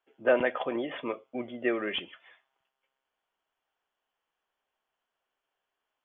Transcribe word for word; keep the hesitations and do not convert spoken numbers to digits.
d'anachronisme ou d'idéologie.